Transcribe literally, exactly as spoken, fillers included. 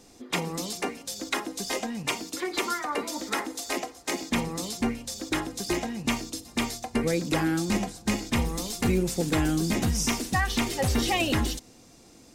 Great gowns, beautiful gowns. Fashion has changed.